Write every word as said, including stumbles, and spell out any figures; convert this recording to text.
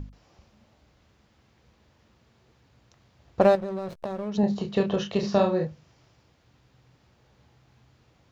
Правила осторожности тетушки совы.